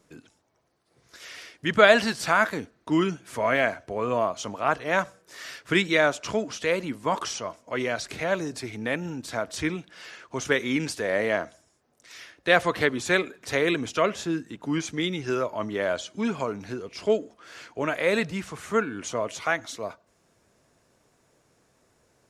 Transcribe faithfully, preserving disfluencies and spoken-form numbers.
ved. Vi bør altid takke Gud for jer, brødre, som ret er, fordi jeres tro stadig vokser, og jeres kærlighed til hinanden tager til hos hver eneste af jer. Derfor kan vi selv tale med stolthed i Guds menigheder om jeres udholdenhed og tro under alle de forfølgelser og trængsler,